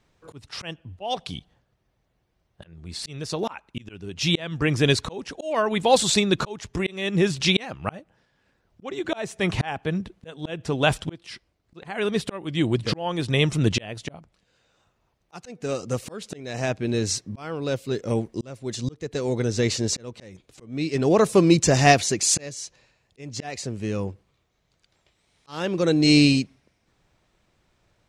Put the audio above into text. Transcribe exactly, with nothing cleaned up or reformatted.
with Trent Baalke. And we've seen this a lot. Either the G M brings in his coach, or we've also seen the coach bring in his G M, right? What do you guys think happened that led to Leftwich? Harry, let me start with you. Withdrawing his name from the Jags job? I think the the first thing that happened is Byron Leftwich, uh, Leftwich looked at the organization and said, okay, for me, in order for me to have success in Jacksonville, I'm going to need